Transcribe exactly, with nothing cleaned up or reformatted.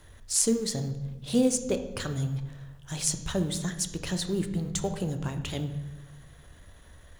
Susan, here's Dick coming. I suppose that's because we've been talking about him.